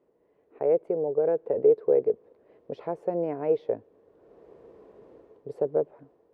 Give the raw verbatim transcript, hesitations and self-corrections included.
حياتي مجرد تأدية واجب، مش حاسة اني عايشة بسببها.